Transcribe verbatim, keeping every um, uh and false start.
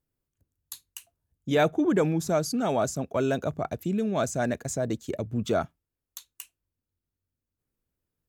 Yakubu da Musa suna wasan ƙwallon ƙafa a filin wasa na ƙasa da ke Abuja.